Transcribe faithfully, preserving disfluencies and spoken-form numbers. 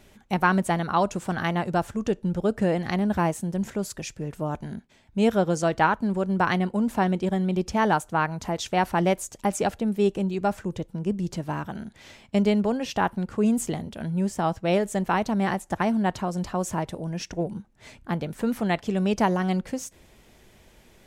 Er war mit seinem Auto von einer überfluteten Brücke in einen reißenden Fluss gespült worden. Mehrere Soldaten wurden bei einem Unfall mit ihren Militärlastwagen teils schwer verletzt, als sie auf dem Weg in die überfluteten Gebiete waren. In den Bundesstaaten Queensland und New South Wales sind weiter mehr als dreihunderttausend Haushalte ohne Strom. An dem fünfhundert Kilometer langen Küsten